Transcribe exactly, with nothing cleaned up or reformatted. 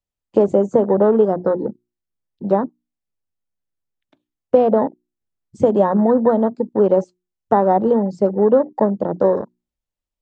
que es el seguro obligatorio, ¿ya? Pero sería muy bueno que pudieras pagarle un seguro contra todo.